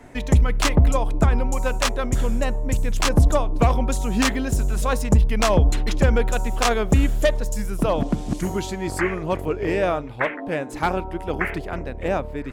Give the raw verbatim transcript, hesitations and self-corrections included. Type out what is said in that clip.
nicht durch mein Kickloch. Deine Mutter denkt an mich und nennt mich den Spritzgott. Warum bist du hier gelistet, das weiß ich nicht genau. Ich stell mir grad die Frage, wie fett ist diese Sau? Du bist hier nicht so ein Hot, wohl eher ein Hotpants. Harald Glückler ruft dich an, denn er will dich